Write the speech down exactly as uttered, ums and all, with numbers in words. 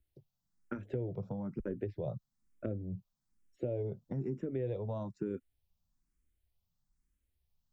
at all before I played this one. Um, so it, it took me a little while to